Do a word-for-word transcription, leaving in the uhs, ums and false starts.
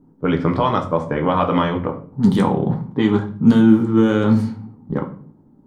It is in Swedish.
för att liksom ta nästa steg. Vad hade man gjort då? Ja, det är ju nu... Ja.